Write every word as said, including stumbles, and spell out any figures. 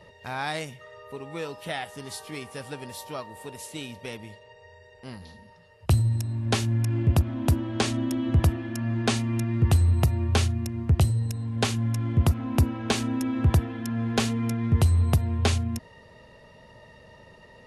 Alright? For the real cats in the streets that's living the struggle. For the seas, baby. Mm.